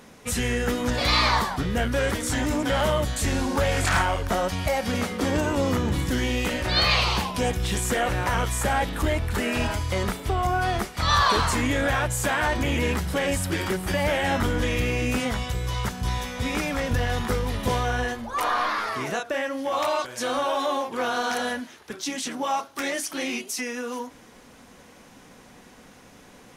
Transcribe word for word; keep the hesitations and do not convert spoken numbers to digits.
Two. Remember to know two ways out of every room. Three. Get yourself outside quickly. And four. Go to your outside meeting place with your family. We remember one. Get up and walk, don't run, but you should walk briskly too.